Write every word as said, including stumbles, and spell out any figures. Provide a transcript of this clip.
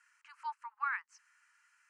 Too full for words.